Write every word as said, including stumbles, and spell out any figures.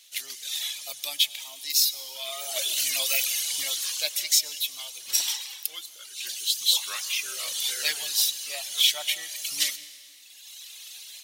drew a bunch of poundies, so uh, you know that you know that takes the other team out of the room. What was better, just the structure out there? It was, yeah, structured, community.